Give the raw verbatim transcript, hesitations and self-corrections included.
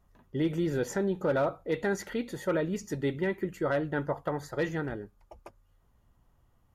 L'église Saint-Nicolas est inscrite sur la liste des biens culturels d'importance régionale.